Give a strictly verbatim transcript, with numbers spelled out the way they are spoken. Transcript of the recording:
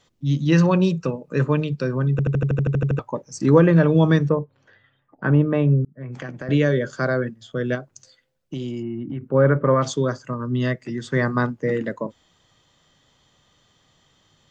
Y, y es bonito, es bonito, es bonito las cosas. Igual en algún momento a mí me en- encantaría viajar a Venezuela y, y poder probar su gastronomía, que yo soy amante de la comida.